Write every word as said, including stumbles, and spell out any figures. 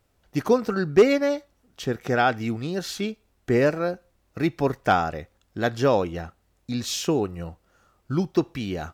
Di contro il bene cercherà di unirsi per riportare la gioia, il sogno, l'utopia